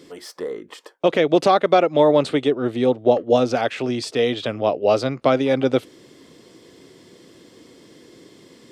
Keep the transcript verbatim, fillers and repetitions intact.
staged. Okay, we'll talk about it more once we get revealed what was actually staged and what wasn't by the end of the